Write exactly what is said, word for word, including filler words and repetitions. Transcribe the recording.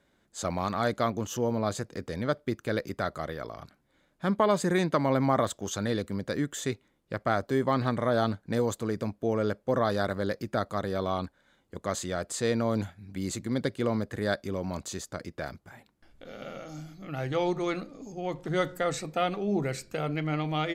samaan aikaan kun suomalaiset etenivät pitkälle Itä-Karjalaan. Hän palasi rintamalle marraskuussa neljäkymmentäyksi ja päätyi vanhan rajan Neuvostoliiton puolelle Porajärvelle Itä-Karjalaan, joka sijaitsee noin viisikymmentä kilometriä Ilomantsista itäänpäin. Minä jouduin hyökkäyssotaan uudestaan nimenomaan